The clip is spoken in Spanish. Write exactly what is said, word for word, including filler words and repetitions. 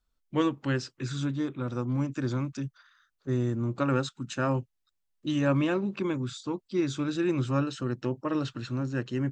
Bueno, pues eso se oye, la verdad, muy interesante. Eh, nunca lo había escuchado. Y a mí algo que me gustó, que suele ser inusual, sobre todo para las personas de aquí de mi